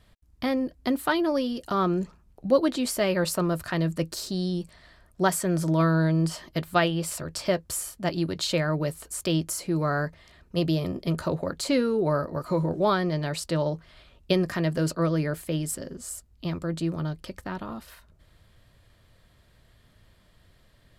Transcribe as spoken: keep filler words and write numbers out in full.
And and finally, um, what would you say are some of kind of the key lessons learned, advice or tips that you would share with states who are maybe in, in cohort two or, or cohort one and are still in kind of those earlier phases? Amber, do you want to kick that off?